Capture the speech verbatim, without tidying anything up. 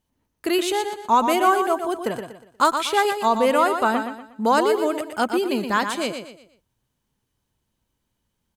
ક્રિશન ઓબેરોયનો પુત્ર અક્ષય ઓબેરોય પણ બોલિવૂડ અભિનેતા છે.